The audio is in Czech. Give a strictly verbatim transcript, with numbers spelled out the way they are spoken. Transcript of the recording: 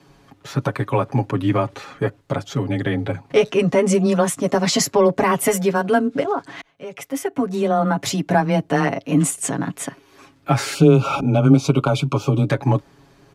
se tak jako letmo podívat, jak pracují někde jinde. Jak intenzivní vlastně ta vaše spolupráce s divadlem byla? Jak jste se podílel na přípravě té inscenace? Asi nevím, jestli dokážu posoudit, jak moc